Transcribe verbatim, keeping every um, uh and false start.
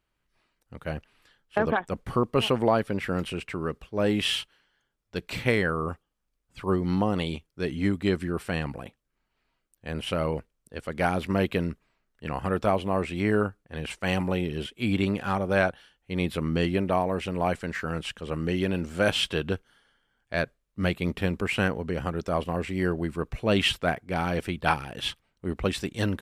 Okay? So okay. The, the purpose of life insurance is to replace the care through money that you give your family. And so if a guy's making, you know, one hundred thousand dollars a year and his family is eating out of that, he needs a million dollars in life insurance, because a million invested at making ten percent will be one hundred thousand dollars a year. We've replaced that guy if he dies. We replace the income